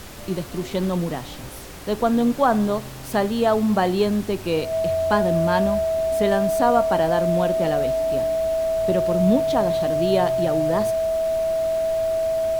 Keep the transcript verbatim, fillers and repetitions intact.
y destruyendo murallas. De cuando en cuando salía un valiente que, espada en mano, se lanzaba para dar muerte a la bestia, pero por mucha gallardía y audaz